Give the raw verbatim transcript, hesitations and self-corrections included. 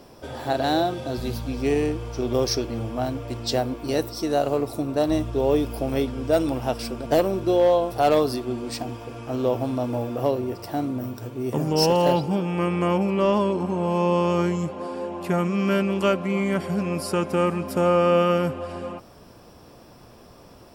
حرم از یکدیگه جدا شدیم و من به جمعیتی که در حال خوندن دعای کمیل بودن ملحق شدم. در اون دعا فرازی به گوشم خورد: اللهم مولای کم من قبیح اللهم مولای کم من قبیح سترته.